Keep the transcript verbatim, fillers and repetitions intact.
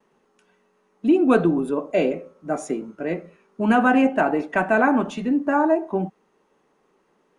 Lingua d'uso è, da sempre, una varietà del catalano occidentale con